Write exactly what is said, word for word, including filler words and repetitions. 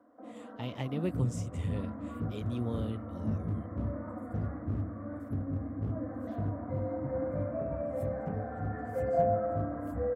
I, I never consider anyone or